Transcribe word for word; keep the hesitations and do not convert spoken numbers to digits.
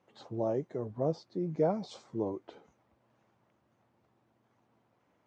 It's like a rusty gas float.